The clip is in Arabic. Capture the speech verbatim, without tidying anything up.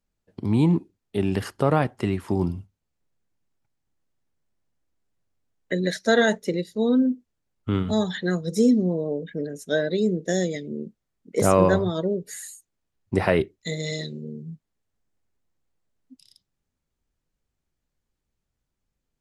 مين اللي اخترع التليفون؟ اللي اخترع التليفون. مم. اه احنا واخدينه واحنا صغيرين ده يعني. الاسم ده اه، معروف. دي حقيقة. آم،